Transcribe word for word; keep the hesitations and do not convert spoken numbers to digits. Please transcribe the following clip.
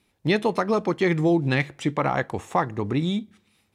Mně to takhle po těch dvou dnech připadá jako fakt dobrý.